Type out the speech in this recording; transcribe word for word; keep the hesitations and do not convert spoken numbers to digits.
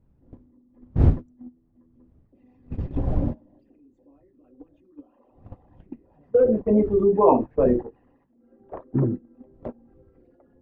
Никто не по зубам, Шарику.